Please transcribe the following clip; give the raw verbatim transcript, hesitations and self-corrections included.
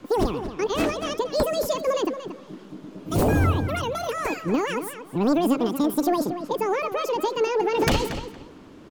Here we are. On air like that can easily shift the momentum. It's forward. The runner made it home. No outs. The reliever is up in a tense situation. It's a lot of pressure to take them out with runners on base.